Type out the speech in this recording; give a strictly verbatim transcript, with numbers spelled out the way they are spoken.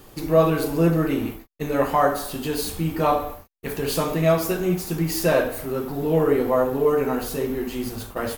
brothers liberty in their hearts to just speak up if there's something else that needs to be said for the glory of our Lord and our Savior Jesus Christ.